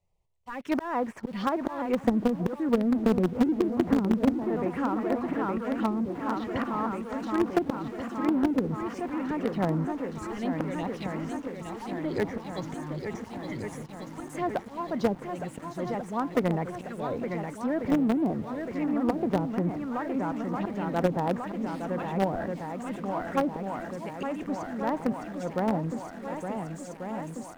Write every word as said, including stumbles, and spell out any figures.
Pack your bags with high-quality essentials built your room so they easily come, so they come, so they come, so come, come, come, free shipping, three hundred, three hundred returns, planning for your next turns, your travel, your travel, Quince has all the jet essentials you want for your next getaway, for your next European women, premium luggage options, luggage options, leather bags, leather bags, more, price, more, price percent less in smaller brands, brands, brands.